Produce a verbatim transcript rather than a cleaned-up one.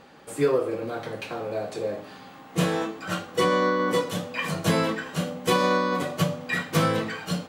feel of it. I'm not going to count it out today.